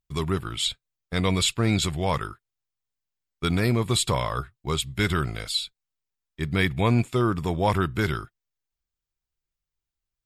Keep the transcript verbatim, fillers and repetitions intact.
the rivers, and on the springs of water. The name of the star was Bitterness. It made one-third of the water bitter.